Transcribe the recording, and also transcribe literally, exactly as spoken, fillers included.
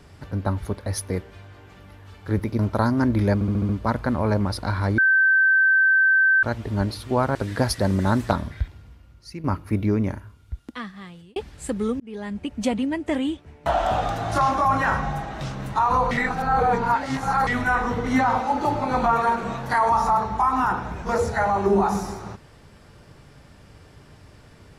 tentang food estate. Kritik yang terangan dilemparkan oleh Mas Ahaye dengan suara tegas dan menantang. Simak videonya. Ahaye sebelum dilantik jadi menteri. Contohnya, alokasi triliunan rupiah untuk pengembangan kawasan pangan berskala luas.